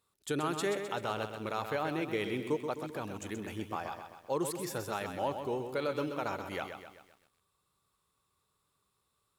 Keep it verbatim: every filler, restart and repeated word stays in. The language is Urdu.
چنانچہ عدالت مرافعہ نے گیلنگ کو قتل کا مجرم نہیں پایا اور اس کی سزائے موت کو کالعدم قرار دیا۔